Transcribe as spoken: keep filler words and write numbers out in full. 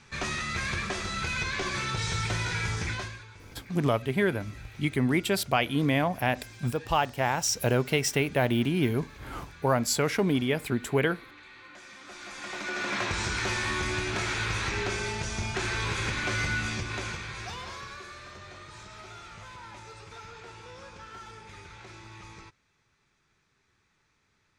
We'd love to hear them. You can reach us by email at thepodcasts at okstate dot e d u or on social media through Twitter,